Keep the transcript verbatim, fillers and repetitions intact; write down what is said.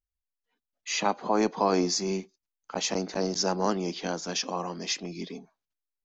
شبهای پاییزی قشنگترین زمانیه که ازش آرامش میگیریم.